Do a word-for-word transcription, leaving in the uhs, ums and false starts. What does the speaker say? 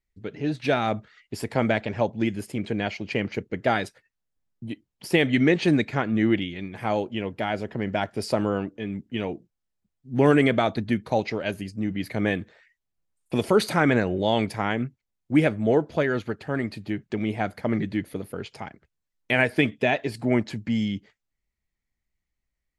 but his job is to come back and help lead this team to a national championship. But guys, you, Sam, you mentioned the continuity and how, you know, guys are coming back this summer and, and, you know, learning about the Duke culture as these newbies come in. For the first time in a long time, we have more players returning to Duke than we have coming to Duke for the first time. And I think that is going to be